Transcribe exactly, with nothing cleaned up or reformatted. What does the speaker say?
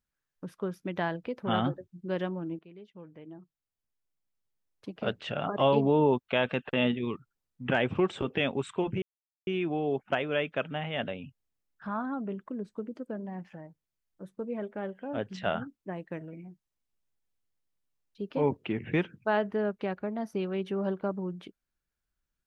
उसको उसमें डाल के थोड़ा हाँ। गर, गर्म होने के लिए छोड़ देना। ठीक है। अच्छा, और और एक वो क्या कहते हैं, जो ड्राई फ्रूट्स होते हैं उसको भी वो फ्राई व्राई करना है या नहीं? हाँ हाँ बिल्कुल, उसको भी तो करना है फ्राई। उसको भी हल्का हल्का घी अच्छा। में फ्राई कर लेना। ठीक है। ओके, फिर? बाद अ, क्या करना, सेवई जो हल्का भूज